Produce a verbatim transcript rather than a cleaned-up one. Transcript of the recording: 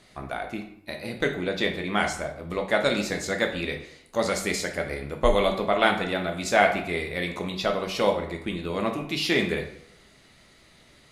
andati, e per cui la gente è rimasta bloccata lì senza capire cosa stesse accadendo. Poi con l'altoparlante gli hanno avvisati che era incominciato lo sciopero e che quindi dovevano tutti scendere.